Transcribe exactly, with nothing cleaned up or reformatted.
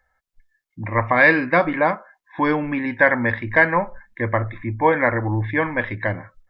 Rafael Dávila fue un militar mexicano que participó en la Revolución mexicana.